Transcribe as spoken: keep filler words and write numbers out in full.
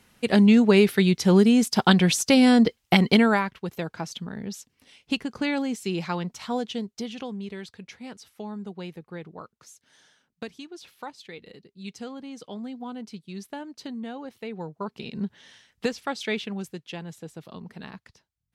a new way for utilities to understand and interact with their customers. He could clearly see how intelligent digital meters could transform the way the grid works. But he was frustrated. Utilities only wanted to use them to know if they were working. This frustration was the genesis of OhmConnect.